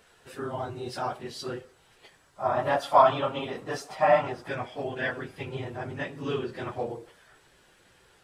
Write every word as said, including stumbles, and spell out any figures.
through on these, obviously. Uh, and that's fine, you don't need it. This tang is going to hold everything in. I mean, that glue is going to hold